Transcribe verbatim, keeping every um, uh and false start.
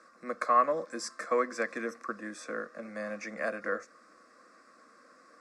McConnell is co-executive producer and managing editor.